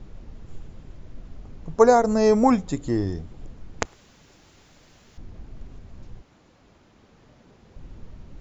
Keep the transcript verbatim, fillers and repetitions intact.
популярные мультики.